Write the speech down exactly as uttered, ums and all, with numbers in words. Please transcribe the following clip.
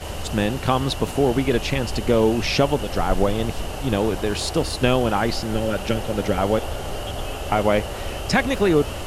Comes before we get a chance to go shovel the driveway, and you know there's still snow and ice and all that junk on the driveway. Driveway. Technically, it would